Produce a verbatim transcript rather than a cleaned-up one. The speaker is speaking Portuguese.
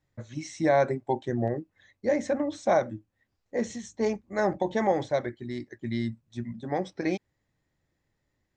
viciada em Pokémon, e aí você não sabe. Esses tempos. Não, Pokémon, sabe? Aquele, aquele de, de monstrinho.